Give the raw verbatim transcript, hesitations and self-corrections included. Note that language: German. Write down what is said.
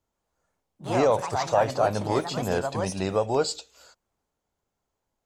Georg bestreicht eine Brötchenhälfte mit Leberwurst.